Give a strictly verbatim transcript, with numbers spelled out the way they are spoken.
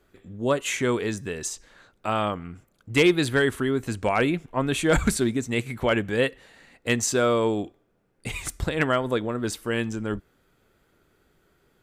what show is this? Um, Dave is very free with his body on the show, so he gets naked quite a bit. And so he's playing around with like one of his friends, and they're